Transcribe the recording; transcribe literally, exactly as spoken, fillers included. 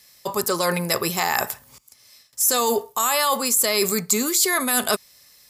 up with the learning that we have. So I always say reduce your amount of